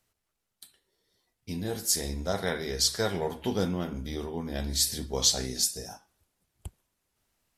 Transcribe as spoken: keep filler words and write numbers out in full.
Inertzia indarrari esker lortu genuen bihurgunean istripua saihestea.